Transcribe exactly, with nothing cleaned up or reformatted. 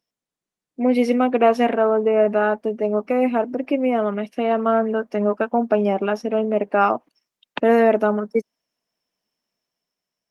Muchísimas gracias, Raúl. De verdad, te tengo que dejar porque mi mamá me está llamando. Tengo que acompañarla a hacer el mercado. Pero de verdad, muchísimas